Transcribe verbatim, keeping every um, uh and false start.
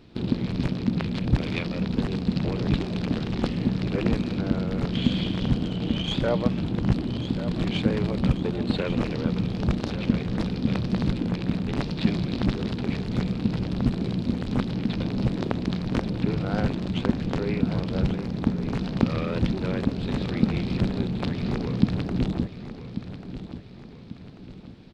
Again, what is it? Billion uh, seven. Seven. You say what? A billion seven on the revenue. That's right. Billion two. We'll push it to two nine six three. How's that leave? Uh, two nine six three eighty.